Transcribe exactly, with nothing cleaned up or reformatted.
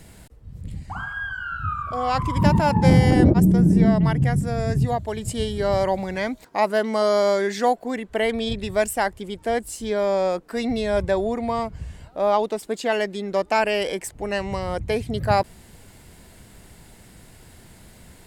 Activitatea de astăzi marchează Ziua Poliției Române. Avem jocuri, premii, diverse activități, câini de urmă, autospeciale din dotare, expunem tehnica.